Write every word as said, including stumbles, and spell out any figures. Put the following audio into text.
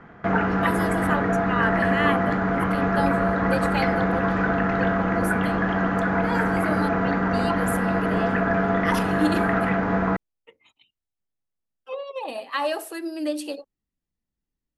Às vezes eu falo a palavra errada, eu tento dedicar ainda um pouquinho pelo que eu gostei. Aí, às vezes eu mando perigo, assim, na igreja. Aí, é, aí eu fui me dediquei.